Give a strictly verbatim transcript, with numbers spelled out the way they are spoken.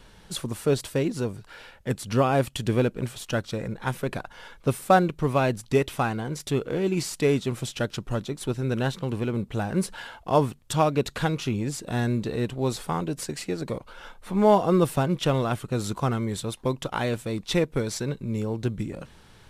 For the first phase of its drive to develop infrastructure in Africa. The fund provides debt finance to early-stage infrastructure projects within the national development plans of target countries, and it was founded six years ago. For more on the fund, Channel Africa's Zukhona Muso spoke to I F A chairperson Neil de Beer.